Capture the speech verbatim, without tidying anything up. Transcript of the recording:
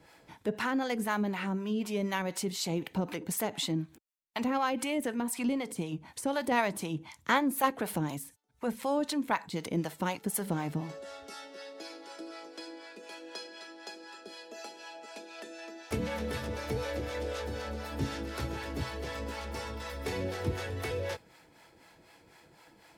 The panel examined how media narratives shaped public perception, and how ideas of masculinity, solidarity, and sacrifice were forged and fractured in the fight for survival.